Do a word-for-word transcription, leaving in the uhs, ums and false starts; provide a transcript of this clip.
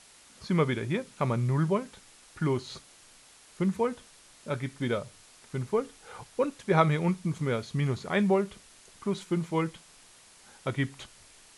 Sind wir wieder hier, haben wir null Volt plus fünf Volt, ergibt wieder fünf Volt. Und wir haben hier unten von mir aus minus ein Volt plus fünf Volt, ergibt